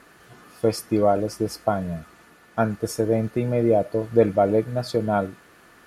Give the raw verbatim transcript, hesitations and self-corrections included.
Festivales de España, antecedente inmediato del Ballet Nacional.